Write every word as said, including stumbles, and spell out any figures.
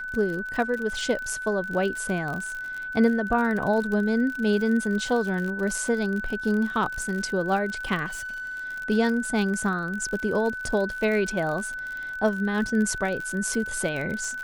blue, covered with ships full of white sails, and in the barn old women, maidens, and children were sitting picking hops into a large cask. The young sang songs, but the old told fairy tales of mountain sprites and soothsayers.